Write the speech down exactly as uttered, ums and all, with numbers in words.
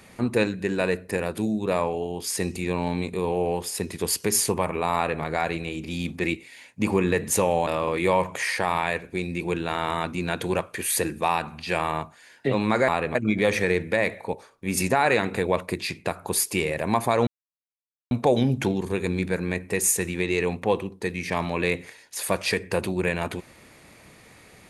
amante della letteratura, ho sentito, nomi- ho sentito spesso parlare, magari nei libri, di quelle zone, eh, Yorkshire, quindi quella di natura più selvaggia. Eh, Sì. Magari, magari mi piacerebbe, ecco, visitare anche qualche città costiera, ma fare un, un po' un tour che mi permettesse di vedere un po' tutte, diciamo, le sfaccettature naturali.